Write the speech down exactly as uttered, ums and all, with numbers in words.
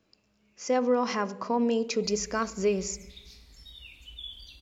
Several have come me to discuss this.